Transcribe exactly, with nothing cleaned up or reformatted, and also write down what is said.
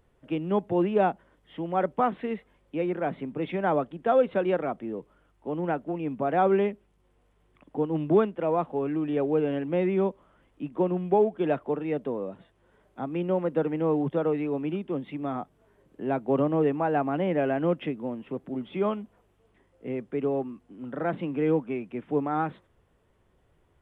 que no podía sumar pases, y ahí Racing presionaba, quitaba y salía rápido, con una Acuña imparable, con un buen trabajo de Luli Agüed en el medio, y con un Bou que las corría todas. A mí no me terminó de gustar hoy Diego Milito, encima la coronó de mala manera la noche con su expulsión, eh, pero Racing creo que, que fue más